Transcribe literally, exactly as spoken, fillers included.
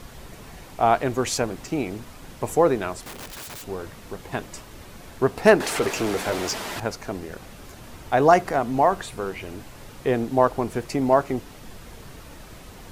Uh, in verse seventeen, before the announcement, word repent. Repent, for the kingdom of heaven has, has come near. I like uh, Mark's version in Mark one fifteen. Mark